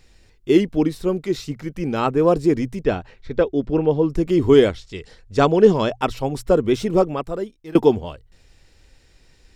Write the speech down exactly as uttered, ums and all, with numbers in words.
এই পরিশ্রমকে স্বীকৃতি না দেওয়ার যে রীতিটা, সেটা ওপরমহল থেকেই হয়ে আসছে, যা মনে হয়, আর সংস্থার বেশিরভাগ মাথারাই এরকম হয়।